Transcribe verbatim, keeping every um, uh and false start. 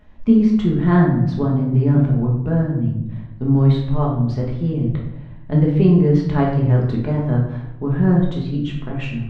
These two hands, one in the other, were burning, the moist palms adhered, and the fingers, tightly held together, were hurt at each pressure.